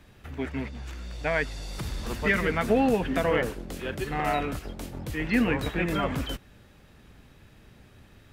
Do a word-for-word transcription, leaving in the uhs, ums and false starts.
будет нужно. Давайте. Первый на голову, второй на середину и последний на